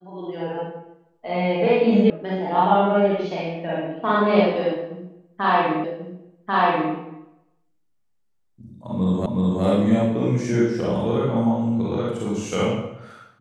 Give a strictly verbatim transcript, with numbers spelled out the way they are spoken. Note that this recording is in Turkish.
buluyorum. Eee, ve izliyorum. Mesela ben böyle bir şey yapıyorum. Sen ne yapıyorsun? Her gün. Her gün. Anladım, anladım. Her gün yaptığım bir şey yok şu an olarak ama anlık olarak çalışacağım.